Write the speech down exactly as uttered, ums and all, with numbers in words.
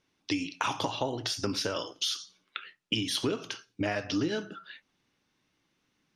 The Alcoholics Themselves, E. Swift, Mad Lib,